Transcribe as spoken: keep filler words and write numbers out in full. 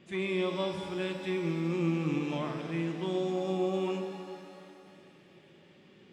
في غفلة معرضون